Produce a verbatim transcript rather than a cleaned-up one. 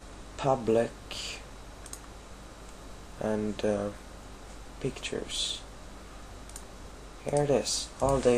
public and uh, pictures. Here it is, all day